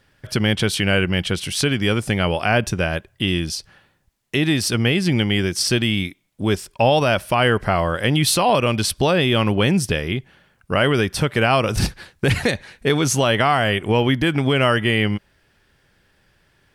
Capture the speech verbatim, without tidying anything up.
To Manchester United, Manchester City, the other thing I will add to that is it is amazing to me that City, with all that firepower, and you saw it on display on Wednesday, right, where they took it out. It was like, all right, well, we didn't win our game